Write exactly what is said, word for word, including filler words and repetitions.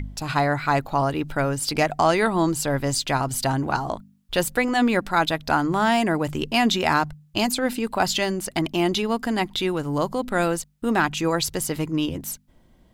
to hire high-quality pros to get all your home service jobs done well. Just bring them your project online or with the Angie app, answer a few questions, and Angie will connect you with local pros who match your specific needs.